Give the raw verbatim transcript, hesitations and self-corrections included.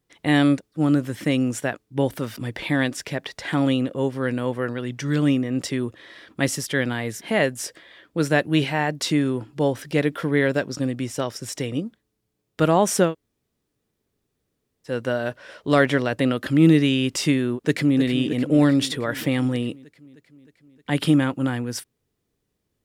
And one of the things that both of my parents kept telling over and over and really drilling into my sister and I's heads was that we had to both get a career that was going to be self-sustaining, but also to the larger Latino community, to the community in Orange, to our family. I came out when I was